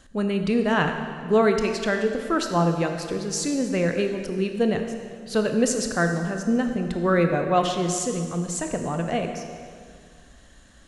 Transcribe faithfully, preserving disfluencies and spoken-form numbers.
When they do that, Glory takes charge of the first lot of youngsters as soon as they are able to leave the nest, so that Missus Cardinal has nothing to worry about while she is sitting on the second lot of eggs.